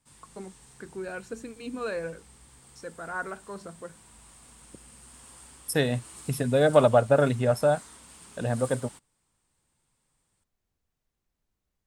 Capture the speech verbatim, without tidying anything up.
como que cuidarse a sí mismo de separar las cosas, pues. Sí, y siento que por la parte religiosa, el ejemplo que tú